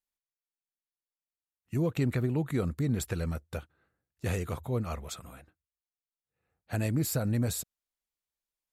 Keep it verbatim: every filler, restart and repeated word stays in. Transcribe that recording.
Joakim kävi lukion pinnistelemättä ja heikahkoin arvosanoin. Hän ei missään nimessä